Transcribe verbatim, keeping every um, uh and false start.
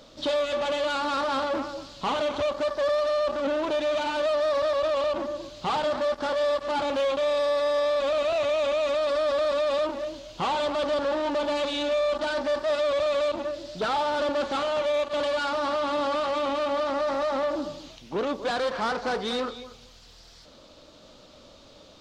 चे बड़िया हर सुख तो दूर रियाओ हर दुख पर नेड़े हर मजनू मनाइए जग ते यार मसावे कलिया। गुरु प्यारे खालसा जी